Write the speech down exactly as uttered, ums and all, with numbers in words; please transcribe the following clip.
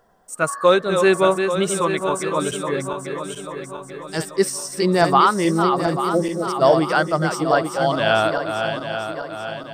dass Gold und Silber nicht so eine große Rolle spielen. Es ist in der Wahrnehmung, aber im Fokus, glaube ich, einfach nicht so weit vorne.